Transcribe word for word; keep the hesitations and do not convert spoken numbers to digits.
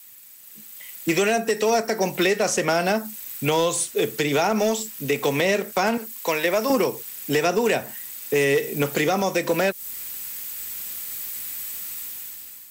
Y durante toda esta completa semana nos eh, privamos de comer pan con levaduro, levadura. Eh, nos privamos de comer